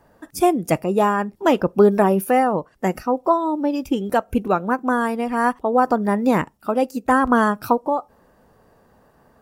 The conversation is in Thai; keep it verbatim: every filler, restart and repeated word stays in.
เช่นจักรยานไม่ก็ปืนไรเฟิลแต่เขาก็ไม่ได้ถึงกับผิดหวังมากมายนะคะเพราะว่าตอนนั้นเนี่ยเขาได้กีตาร์มาเขาก็